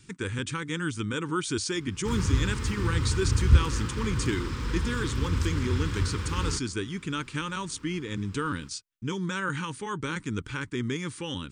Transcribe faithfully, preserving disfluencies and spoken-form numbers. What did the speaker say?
The Hedgehog enters the metaverse as Sega joins the N F T ranks this two thousand twenty-two. If there is one thing the Olympics have taught us is that you cannot count out speed and endurance, no matter how far back in the pack they may have fallen.